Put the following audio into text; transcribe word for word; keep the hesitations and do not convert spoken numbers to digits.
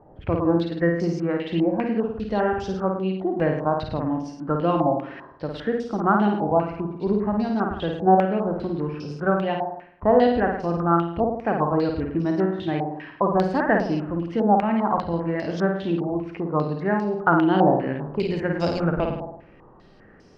podjąć decyzję, czy jechać do szpitala przychodniku, wezwać pomoc do domu. To wszystko ma nam ułatwić uruchomiona przez Narodowy Fundusz Zdrowia teleplatforma podstawowej opieki medycznej. O zasadach jej funkcjonowania opowie rzecznik łódzkiego oddziału Anna Leder. Kiedy zadzwonimy po